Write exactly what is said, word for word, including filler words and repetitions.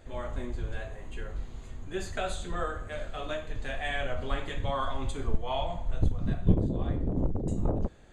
Bar, things of that nature. This customer elected to add a blanket bar onto the wall. That's what that looks like.